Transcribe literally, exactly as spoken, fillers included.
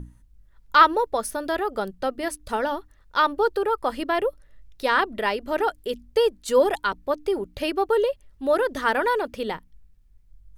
ଆମ ପସନ୍ଦର ଗନ୍ତବ୍ୟସ୍ଥଳ ଆମ୍ବତ୍ତୁର କହିବାରୁ କ୍ୟାବ୍ ଡ୍ରାଇଭର ଏତେ ଜୋର୍ ଆପତ୍ତି ଉଠେଇବ ବୋଲି ମୋର ଧାରଣା ନଥିଲା।